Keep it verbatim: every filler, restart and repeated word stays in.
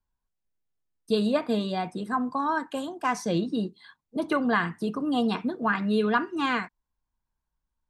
Chị á thì, à, chị không có kén ca sĩ gì, nói chung là chị cũng nghe nhạc nước ngoài nhiều lắm nha.